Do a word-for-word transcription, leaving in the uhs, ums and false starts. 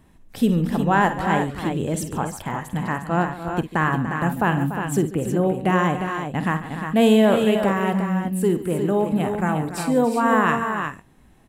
พิมพ์คำว่าไทย พี บี เอส Podcast นะคะก็ติดตามรับฟังสื่อเปลี่ยนโลกได้นะคะในรายการสื่อเปลี่ยนโลกเนี่ยเราเชื่อว่า